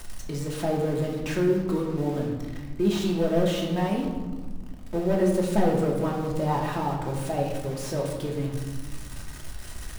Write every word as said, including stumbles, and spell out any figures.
is the favour of a true good woman, be she what else she may? Or what is the favour of one without heart or faith or self-giving?